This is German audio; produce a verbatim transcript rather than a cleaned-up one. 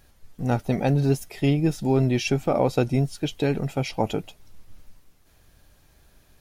Nach dem Ende des Krieges wurden die Schiffe außer Dienst gestellt und verschrottet.